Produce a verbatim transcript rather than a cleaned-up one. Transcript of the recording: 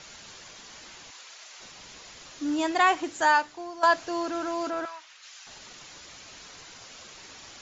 Мне нравится акула туруруруру.